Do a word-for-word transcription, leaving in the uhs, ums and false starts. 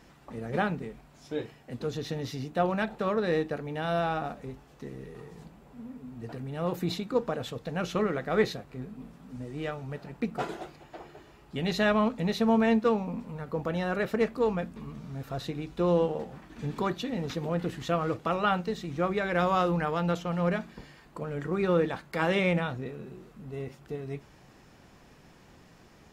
era grande. Sí. Entonces se necesitaba un actor de determinada este, determinado físico para sostener solo la cabeza, que medía un metro y pico. Y en ese, en ese momento un, una compañía de refresco me, me facilitó un coche. En ese momento se usaban los parlantes y yo había grabado una banda sonora con el ruido de las cadenas de, de, este, de